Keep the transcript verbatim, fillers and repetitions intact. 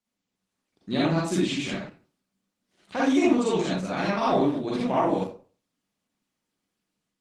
你让他自己去选，他一定会做出选择。哎呀妈，我我就玩我